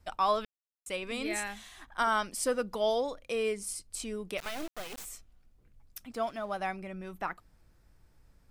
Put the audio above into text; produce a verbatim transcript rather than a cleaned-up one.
all of savings. Yeah. Um, so the goal is to get my own place. I don't know whether I'm going to move back